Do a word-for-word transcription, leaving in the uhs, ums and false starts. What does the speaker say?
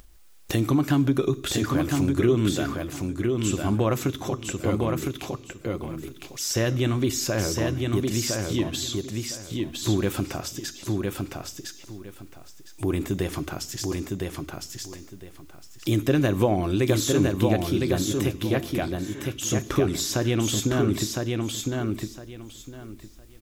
Tänk om man kan bygga upp sig själv från grunden, själv från grunden så att man bara för ett kort, så att man bara för ett kort ögonblick sedd genom vissa ögon, sedd genom i ett visst ljus, i ett visst ljus. Vore fantastiskt, vore fantastiskt, vore fantastiskt. Vore inte det fantastiskt, vore inte det fantastiskt. Vore inte det fantastiskt. Inte den där vanliga, inte den där vanliga killen i täckjackan som pulsar genom snön, genom snön till